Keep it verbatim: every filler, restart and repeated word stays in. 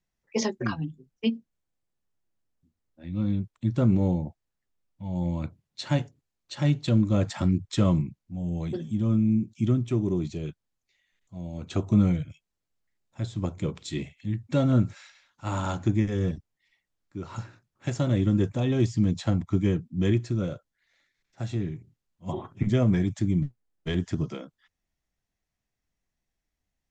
어떻게 음. 설득하면 좋지? 아, 이거 일단 뭐, 어, 차이, 차이점과 장점, 뭐, 응, 이런, 이런 쪽으로 이제, 어, 접근을 할 수밖에 없지. 일단은, 아, 그게, 그, 하- 회사나 이런 데 딸려 있으면 참 그게 메리트가 사실, 어, 굉장한 메리트긴 메리트거든.